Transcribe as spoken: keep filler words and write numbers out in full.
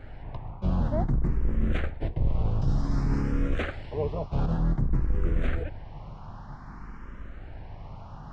Vamos, vamos.